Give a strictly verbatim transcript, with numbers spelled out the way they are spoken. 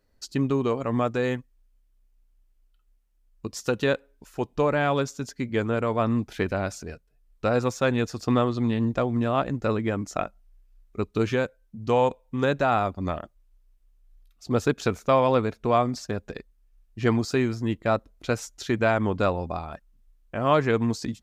s tím jdou dohromady v podstatě fotorealisticky generovaný tři dé svět. To je zase něco, co nám změní ta umělá inteligence, protože do nedávna jsme si představovali virtuální světy, že musí vznikat přes tři dé modelování. Jo, že musí